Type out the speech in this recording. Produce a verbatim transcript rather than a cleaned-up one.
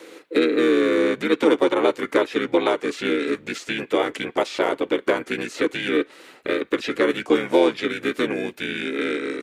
Eh, direttore, poi tra l'altro il carcere di Bollate si è distinto anche in passato per tante iniziative eh, per cercare di coinvolgere i detenuti, eh,